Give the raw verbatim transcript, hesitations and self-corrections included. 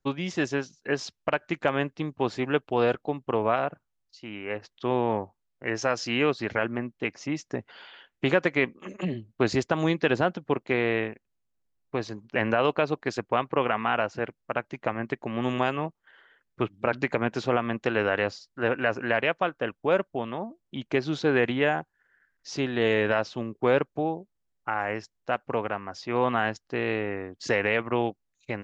tú dices, es, es prácticamente imposible poder comprobar si esto es así o si realmente existe. Fíjate que, pues sí está muy interesante porque, pues en, en dado caso que se puedan programar a ser prácticamente como un humano, pues Ujú. prácticamente solamente le darías, le, le- le haría falta el cuerpo, ¿no? ¿Y qué sucedería si le das un cuerpo a esta programación, a este cerebro